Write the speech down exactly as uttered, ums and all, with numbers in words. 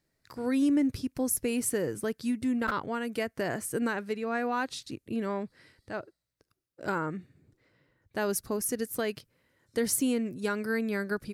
scream in people's faces. Like, you do not want to get this. In that video I watched, you know, that, um, that was posted, it's like, they're seeing younger and younger pe-